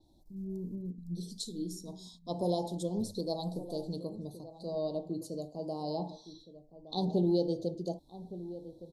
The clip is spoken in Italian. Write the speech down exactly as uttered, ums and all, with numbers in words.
Mm, difficilissimo. Ma poi l'altro giorno mi spiegava anche il tecnico che mi ha fatto la pulizia da caldaia. Anche lui ha dei tempi da